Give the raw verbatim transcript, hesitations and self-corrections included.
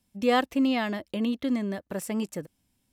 വിദ്യാർത്ഥിനിയാണ് എണീറ്റുനിന്ന് പ്രസംഗിച്ചത്.